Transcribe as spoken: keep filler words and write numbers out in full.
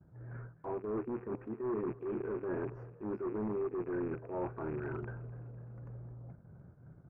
Although he competed in eight events, he was eliminated during the qualifying round.